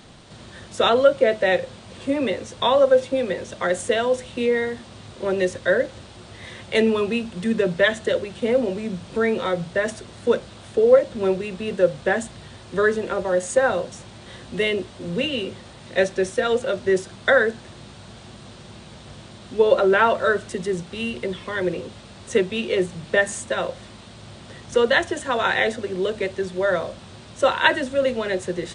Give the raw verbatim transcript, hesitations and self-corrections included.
So I look at that humans, all of us humans, are cells here on this earth. And when we do the best that we can, when we bring our best foot forth, when we be the best version of ourselves, then we, as the cells of this earth, will allow earth to just be in harmony, to be its best self. So that's just how I actually look at this world. So I just really wanted to